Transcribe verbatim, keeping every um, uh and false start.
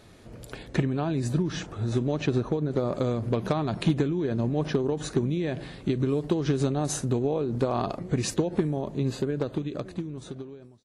kriminalnih združb z območja Zahodnega Balkana, ki deluje na območju Evropske unije, je bilo to že za nas dovolj, da pristopimo in seveda tudi aktivno sodelujemo.